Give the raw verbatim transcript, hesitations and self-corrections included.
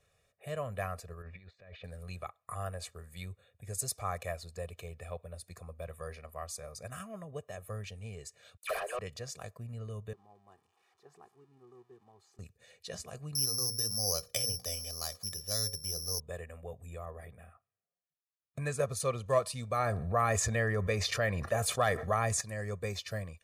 head on down to the review section and leave an honest review, because this podcast was dedicated to helping us become a better version of ourselves. And I don't know what that version is, but I know that just like we need a little bit more money, just like we need a little bit more sleep, just like we need a little bit more of anything in life, we deserve to be a little better than what we are right now. And this episode is brought to you by Rise Scenario Based Training. That's right, Rise Scenario Based Training.